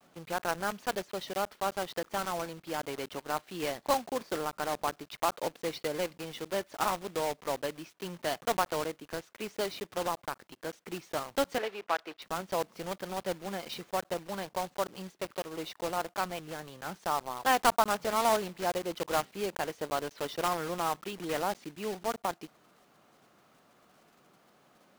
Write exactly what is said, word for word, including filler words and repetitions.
Din Piatra Neamț s-a desfășurat faza județeană a Olimpiadei de Geografie. Concursul la care au participat optzeci de elevi din județ a avut două probe distincte, proba teoretică scrisă și proba practică scrisă. Toți elevii participanți au obținut note bune și foarte bune, conform inspectorului școlar Camelia Nina Sava. La etapa națională a Olimpiadei de Geografie, care se va desfășura în luna aprilie la Sibiu, vor participa